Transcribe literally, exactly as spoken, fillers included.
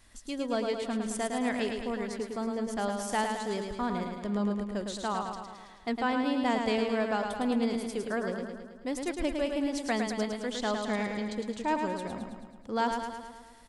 Rescue the luggage from the seven or eight porters who flung themselves savagely upon it the moment the coach stopped, and finding that they were about twenty minutes too early, Mister Pickwick and his friends went for shelter into the traveler's room. The last